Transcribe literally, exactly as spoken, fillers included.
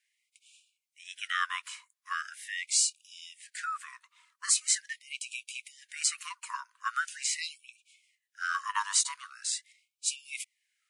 The economic effects of COVID was using the money to give people a basic income, a monthly salary, uh, another stimulus. So if